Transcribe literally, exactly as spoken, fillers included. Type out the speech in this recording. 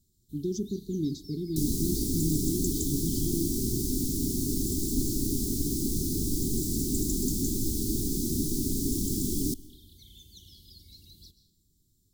Dos aparcaments per a vehicles i una zona d'exposició.